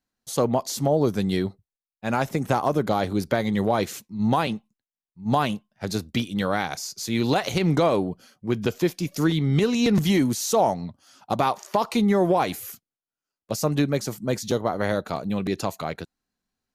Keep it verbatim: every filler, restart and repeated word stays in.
also much smaller than you. And I think that other guy who is banging your wife might, might have just beaten your ass. So you let him go with the fifty-three million view song about fucking your wife. But some dude makes a, makes a joke about her haircut and you want to be a tough guy because